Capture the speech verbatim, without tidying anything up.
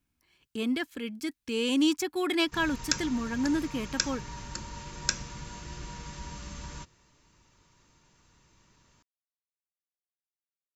എൻറെ ഫ്രിഡ്ജ് തേനീച്ചക്കൂടിനേക്കാൾ ഉച്ചത്തിൽ മുഴങ്ങുന്നത് കേട്ടപ്പോൾ